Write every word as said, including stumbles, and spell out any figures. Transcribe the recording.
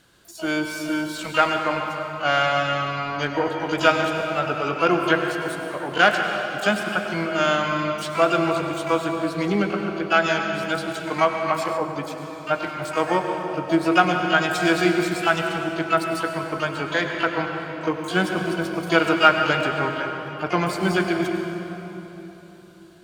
ściągamy tą jakby odpowiedzialność na deweloperów, w jaki sposób to obrać. I często takim przykładem może być to, że gdy zmienimy trochę pytanie biznesu, czy to ma, ma się odbyć natychmiastowo, to gdy zadamy pytanie, czy jeżeli to się stanie w ciągu piętnastu sekund, to będzie ok, to, taką, to często biznes potwierdza, tak, będzie to ok. Natomiast my z jakiegoś